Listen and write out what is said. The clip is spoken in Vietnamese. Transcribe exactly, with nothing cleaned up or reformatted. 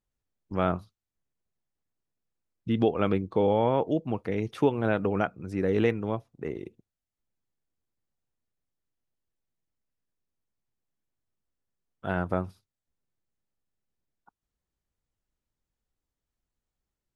Vâng, đi bộ là mình có úp một cái chuông hay là đồ lặn gì đấy lên đúng không? Để à vâng,